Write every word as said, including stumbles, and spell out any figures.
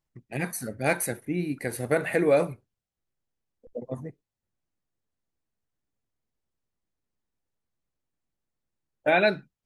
هكسب هكسب فيه كسبان حلو قوي. فاهم قصدي؟ فعلا.